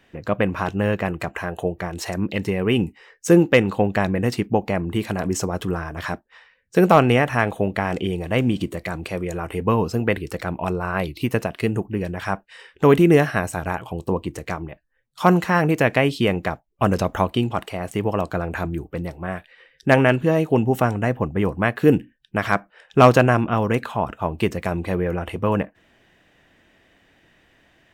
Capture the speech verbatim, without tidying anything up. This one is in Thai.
เนี่ยก็เป็นพาร์ทเนอร์กันกับทางโครงการแชมป์ Engineering ซึ่งเป็นโครงการ Mentorship โปรแกรมที่คณะวิศวะจุฬานะครับซึ่งตอนนี้ทางโครงการเองได้มีกิจกรรม Career Roundtable ซึ่งเป็นกิจกรรมออนไลน์ที่จะจัดขึ้นทุกเดือนนะครับโดยที่เนื้อหาสาระของตัวกิจกรรมเนี่ยค่อนข้างที่จะใกล้เคียงกับ On the Job Talking Podcast ที่พวกเรากำลังทำอยู่เป็นอย่างมากดังนั้นเพื่อให้คุณผู้ฟังได้ผลประโยชน์มากขึ้นนะครับเราจะนำเอาเรคคอร์ดของกิจกรรม Career Roundtable เนี่ย